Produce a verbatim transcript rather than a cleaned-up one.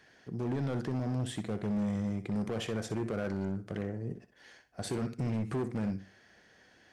volviendo al tema música que me, que me pueda llegar a servir para, el, para hacer un, un improvement.